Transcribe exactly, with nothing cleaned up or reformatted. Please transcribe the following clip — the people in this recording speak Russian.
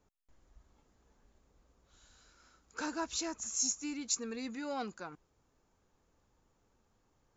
как общаться с истеричным ребенком